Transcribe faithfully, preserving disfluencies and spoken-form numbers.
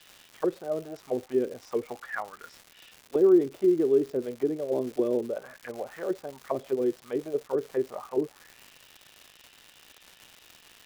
personality dysmorphia, and social cowardice. Larry and Keeg, at least, have been getting along well, and, that, and what Harrison postulates may be the first case of a host